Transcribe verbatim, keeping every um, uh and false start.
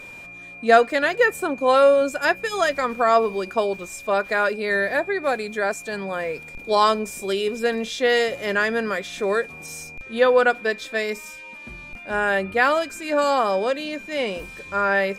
Yo, can I get some clothes? I feel like I'm probably cold as fuck out here. Everybody dressed in like long sleeves and shit, and I'm in my shorts. Yo, what up, bitch face? Uh, Galaxy Hall, what do you think? I